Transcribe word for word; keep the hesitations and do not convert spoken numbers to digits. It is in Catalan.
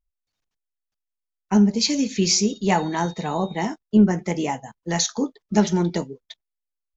Al mateix edifici hi ha una altra obra inventariada, l'escut dels Montagut.